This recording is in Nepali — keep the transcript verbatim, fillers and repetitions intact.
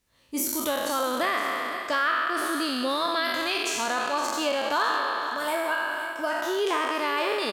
स्कुटर चलाउँदा कागको सुली म माथि नै छर पस्टिएर त मलाई वाकवाकी लागेर आयो नि।